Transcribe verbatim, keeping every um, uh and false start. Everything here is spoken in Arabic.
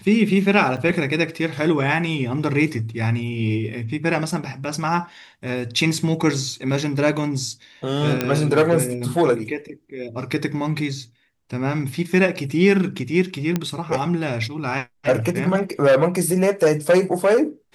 في في فرق على فكرة كده كتير حلوة، يعني اندر ريتد. يعني في فرق مثلا بحب اسمعها، تشين سموكرز، Imagine دراجونز، امم Imagine Dragons دي الطفوله دي. اركيتك اركيتك مونكيز. تمام. في فرق كتير كتير كتير بصراحة عاملة شغل عالي، اركتيك فاهم. مانك مانكيز دي اللي هي بتاعت خمسة صفر خمسة.